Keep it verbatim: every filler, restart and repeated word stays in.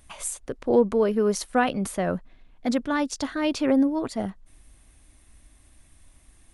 Yes, the poor boy who was frightened so, and obliged to hide here in the water.